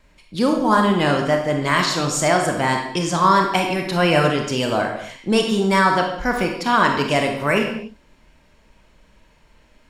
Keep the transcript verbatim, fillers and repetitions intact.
You'll want to know that the National Sales Event is on at your Toyota dealer, making now the perfect time to get a great